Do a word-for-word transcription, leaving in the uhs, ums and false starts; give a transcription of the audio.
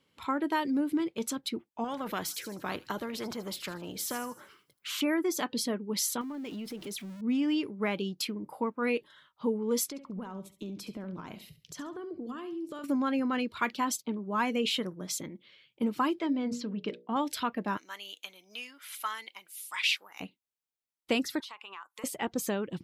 part of that movement, it's up to all of us to invite others into this journey. So share this episode with someone that you think is really ready to incorporate holistic wealth into their life. Tell them why you love the Money on Money podcast and why they should listen. Invite them in so we could all talk about money in a new, fun, and fresh way. Thanks for checking out this episode of